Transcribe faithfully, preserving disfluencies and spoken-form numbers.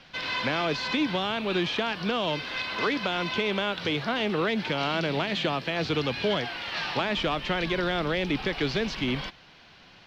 Now it's Stevon with a shot, no. Rebound came out behind Rincon, and Lashoff has it on the point. Lashoff trying to get around Randy Pikuzinski.